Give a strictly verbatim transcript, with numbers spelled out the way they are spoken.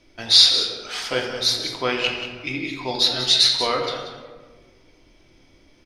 famous equation E equals mc squared.